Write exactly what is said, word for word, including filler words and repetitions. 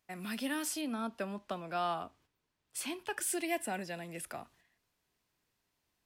紛らわしいなって思ったのが、洗濯するやつあるじゃないですか。